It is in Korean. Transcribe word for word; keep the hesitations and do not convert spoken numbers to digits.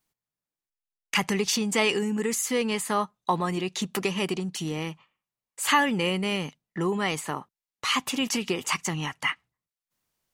가톨릭 신자의 의무를 수행해서 어머니를 기쁘게 해드린 뒤에 사흘 내내 로마에서 파티를 즐길 작정이었다.